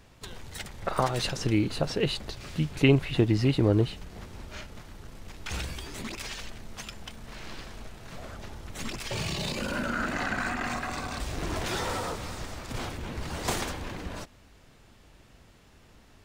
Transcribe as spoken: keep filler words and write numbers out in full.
Ah, ich hasse die. Ich hasse echt die kleinen Viecher, die sehe ich immer nicht.